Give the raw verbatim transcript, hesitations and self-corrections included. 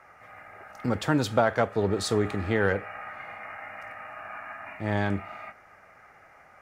I'm going to turn this back up a little bit so we can hear it. And